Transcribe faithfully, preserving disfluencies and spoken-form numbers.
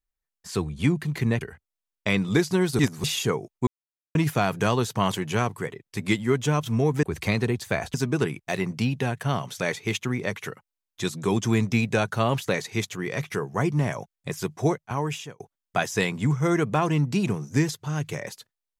so you can connect her. And listeners of this show will get twenty-five dollars sponsored job credit to get your jobs more visible with candidates fast. Visibility at Indeed.com slash History Extra. Just go to Indeed.com slash History Extra right now and support our show by saying you heard about Indeed on this podcast.